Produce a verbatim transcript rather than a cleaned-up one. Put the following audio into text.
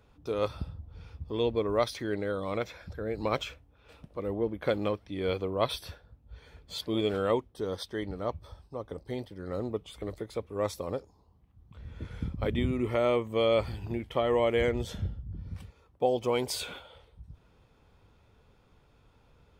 uh, a little bit of rust here and there on it. There ain't much, but I will be cutting out the uh, the rust, smoothing her out, uh, straightening it up. I'm not going to paint it or none, but just going to fix up the rust on it. I do have uh, new tie rod ends, ball joints,